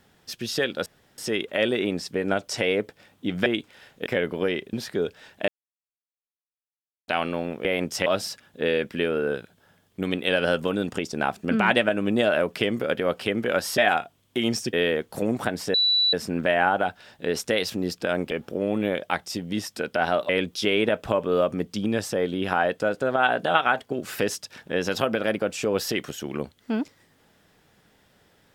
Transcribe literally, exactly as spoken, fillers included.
specielt at se alle ens venner tabe i hver kategori ønsket. At der var nogle af en til også øh, blevet nomineret, eller havde vundet en pris den aften. Men mm. bare det at være nomineret er jo kæmpe, og det var kæmpe, og sær eneste øh, kronprinsessen være der, øh, statsministeren, øh, brune aktivister, der havde Al Jada poppet op med Dina Salih High. Der, der, var, der var ret god fest. Så jeg tror, det blev et rigtig godt show at se på Zulu. Mm.